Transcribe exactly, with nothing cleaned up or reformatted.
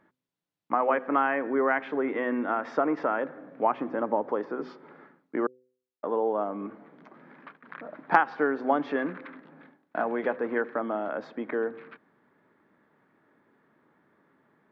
My wife and I, we were actually in uh, Sunnyside, Washington, of all places. We were a little um, pastor's luncheon. Uh, we got to hear from a, a speaker.